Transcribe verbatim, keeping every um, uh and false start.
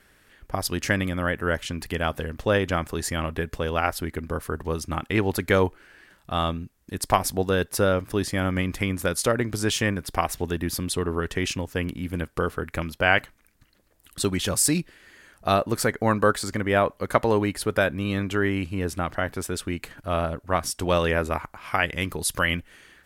possibly trending in the right direction to get out there and play. John Feliciano did play last week and Burford was not able to go. Um, it's possible that uh, Feliciano maintains that starting position. It's possible they do some sort of rotational thing, even if Burford comes back. So we shall see. Uh, looks like Oren Burks is going to be out a couple of weeks with that knee injury. He has not practiced this week. Uh, Ross Dwelly has a high ankle sprain.